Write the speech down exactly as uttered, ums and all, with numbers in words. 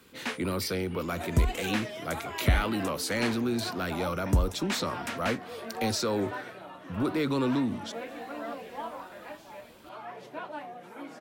You know what I'm saying? But like in the A, like in Cali, Los Angeles, like, yo, that mother too something, right? And so what they're going to lose?